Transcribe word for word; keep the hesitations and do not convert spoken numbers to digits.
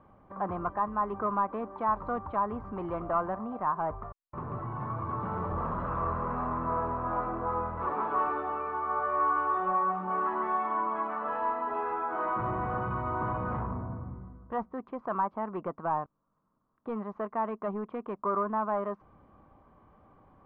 અને મકાન માલિકો માટે ચારસો ચાલીસ મિલિયન ડોલરની રાહત. પ્રસ્તુત છે સમાચાર વિગતવાર. કેન્દ્ર સરકારે કહ્યું છે કે કોરોના વાયરસ